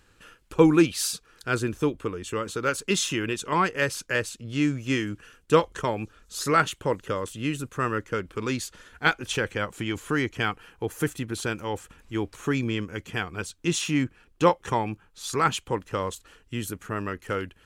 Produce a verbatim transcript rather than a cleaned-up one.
Police, as in thought police, right? So that's issue, and it's I-S-S-U-U dot com slash podcast. Use the promo code police at the checkout for your free account or fifty percent off your premium account. That's issue dot com slash podcast. Use the promo code